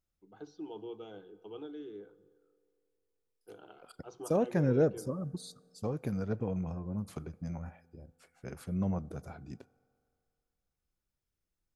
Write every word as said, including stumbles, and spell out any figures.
بحس الموضوع ده يعني، طب انا ليه يعني اسمع سواء حاجه كان زي الراب كده؟ سواء بص سواء كان الراب او المهرجانات، فالاتنين واحد يعني في, في, في النمط ده تحديدا.